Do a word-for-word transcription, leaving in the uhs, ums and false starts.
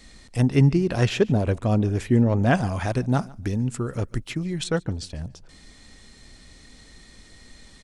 And indeed, I should not have gone to the funeral now had it not been for a peculiar circumstance.